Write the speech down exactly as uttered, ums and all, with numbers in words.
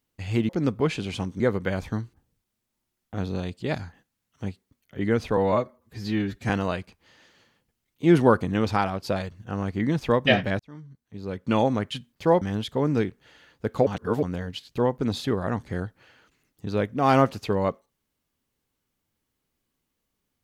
hey, up in the bushes or something. You have a bathroom? I was like, yeah. I'm like, are you going to throw up? Because he was kind of like, he was working. It was hot outside. I'm like, are you going to throw up yeah. in the bathroom? He's like, no. I'm like, just throw up, man. Just go in the, the cold in there. Just throw up in the sewer. I don't care. He's like, no, I don't have to throw up.